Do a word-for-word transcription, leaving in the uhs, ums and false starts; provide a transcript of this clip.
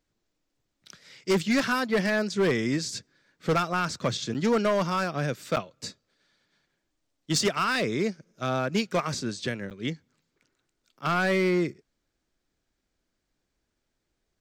If you had your hands raised for that last question, you will know how I have felt. You see, I uh, need glasses generally. I